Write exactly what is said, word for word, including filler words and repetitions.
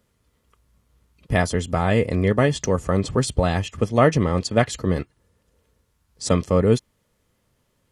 Passers-by and nearby storefronts were splashed with large amounts of excrement. Some photos